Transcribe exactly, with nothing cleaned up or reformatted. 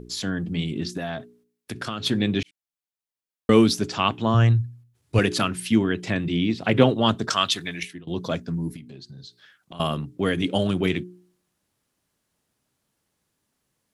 concerned me is that the concert industry grows the top line, but it's on fewer attendees. I don't want the concert industry to look like the movie business, um, where the only way to